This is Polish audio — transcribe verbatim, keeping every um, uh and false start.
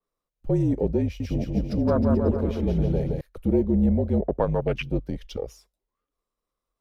Po jej odejściu uczułam nieokreślony lęk, którego nie mogę opanować dotychczas.